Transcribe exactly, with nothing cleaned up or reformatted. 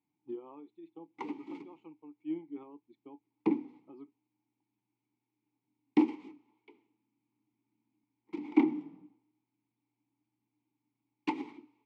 Ja, ich, ich glaube, das habe ich auch schon von vielen gehört. Ich glaube, also